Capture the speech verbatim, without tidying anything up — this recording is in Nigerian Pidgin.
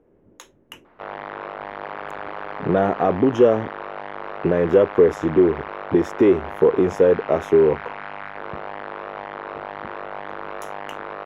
Na Abuja Naija Presido dey stay for inside Aso Rock.